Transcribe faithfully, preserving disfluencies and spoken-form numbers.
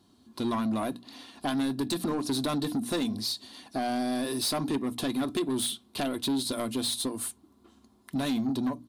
the limelight, and uh, the different authors have done different things. Uh, some people have taken other people's characters that are just sort of named and not